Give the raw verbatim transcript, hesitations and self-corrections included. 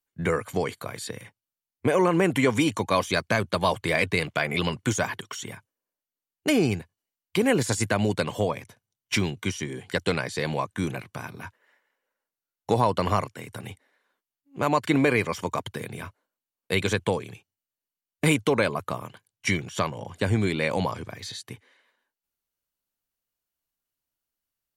Dirk voihkaisee. Me ollaan menty jo viikkokausia täyttä vauhtia eteenpäin ilman pysähdyksiä. Niin, kenelle sä sitä muuten hoet? June kysyy ja tönäisee mua kyynärpäällä. Kohautan harteitani. Mä matkin merirosvokapteenia. Eikö se toimi? Ei todellakaan, June sanoo ja hymyilee omahyväisesti.